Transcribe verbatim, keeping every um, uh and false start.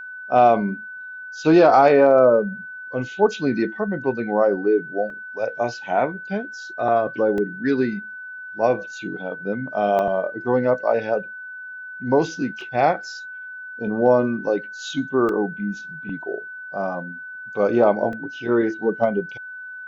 Um, so yeah, I uh, unfortunately the apartment building where I live won't let us have pets, uh, but I would really love to have them. Uh, growing up, I had mostly cats and one like super obese beagle. Um, but yeah, I'm, I'm curious what kind of pet.